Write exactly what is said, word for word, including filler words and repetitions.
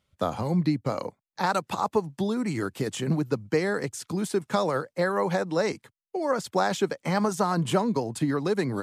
The Home Depot. Add a pop of blue to your kitchen with the Behr exclusive color Arrowhead Lake, or a splash of Amazon Jungle to your living room.